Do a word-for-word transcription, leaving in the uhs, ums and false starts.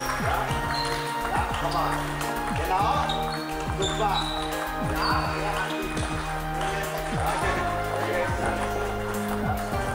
Ja, ja, komm mal. Genau. Super. Ja, ja.